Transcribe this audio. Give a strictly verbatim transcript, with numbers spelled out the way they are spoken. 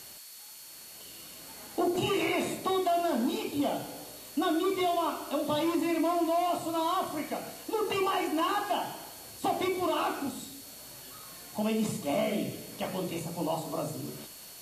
O que restou da Namíbia? Namíbia é, uma, é um país irmão nosso na África. Não tem mais nada. Só tem buracos. Como eles querem que aconteça com o nosso Brasil.